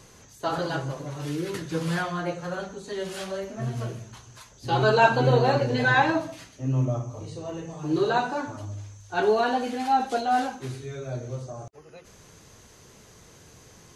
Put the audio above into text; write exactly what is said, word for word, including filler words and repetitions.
सात लाख जब मैं वहाँ देखा था तुझसे जब मैं देखा मैंने कल सात लाख का तो होगा। कितने का आया? नौ लाख का। इस वाले का नौ लाख का। और वो वाला कितने का? पल्ला वाला